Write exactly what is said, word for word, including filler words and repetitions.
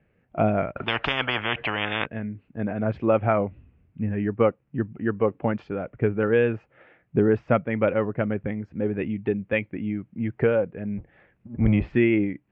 Uh, there can be victory in it, and, and, and I just love how, you know, your book your your book points to that, because there is there is something about overcoming things maybe that you didn't think that you, you could, and when you see